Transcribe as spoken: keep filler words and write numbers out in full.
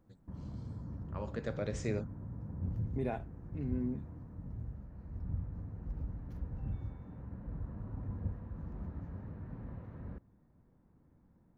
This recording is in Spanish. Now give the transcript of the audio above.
¿A vos qué te ha parecido? Mira, mm,